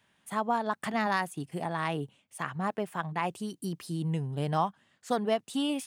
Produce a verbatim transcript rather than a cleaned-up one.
ทราบว่าลัคนาราศีคืออะไรสามารถไปฟังได้ที่ อี พี หนึ่งเลยเนาะส่วนเว็บที่